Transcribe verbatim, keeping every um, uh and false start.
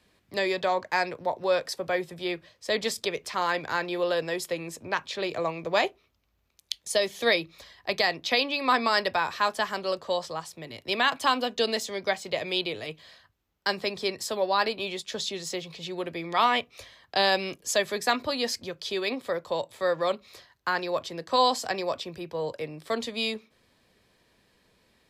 know your dog and what works for both of you. So just give it time and you will learn those things naturally along the way. So three, again, changing my mind about how to handle a course last minute. The amount of times I've done this and regretted it immediately and thinking, Summer, why didn't you just trust your decision because you would have been right? Um, so for example, you're, you're queuing for a co- for a run and you're watching the course and you're watching people in front of you